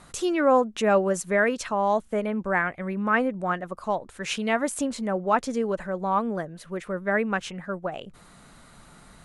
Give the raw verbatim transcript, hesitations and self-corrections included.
Teen-year-old Jo was very tall, thin, and brown and reminded one of a colt, for she never seemed to know what to do with her long limbs, which were very much in her way.